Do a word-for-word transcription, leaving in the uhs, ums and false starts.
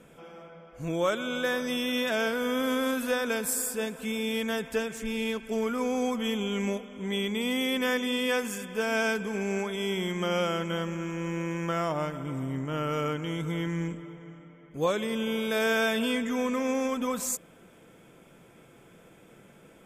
هو الذي أنزل السكينة في قلوب المؤمنين ليزدادوا إيمانا مع إيمانهم ولله جنود السماوات